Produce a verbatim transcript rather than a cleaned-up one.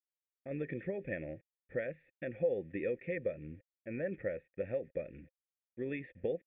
On the control panel, press and hold the OK button, and then press the Help button. Release both